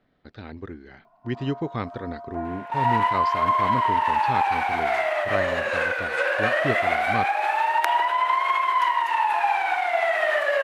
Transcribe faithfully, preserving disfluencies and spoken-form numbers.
ทหารเรือวิทยุเพื่อความตระหนักรู้ข้อมูลข่าวสารความมั่นคงของชาติทางทะเลรายงานข่าวอากาศและเพื่อตลาดมัด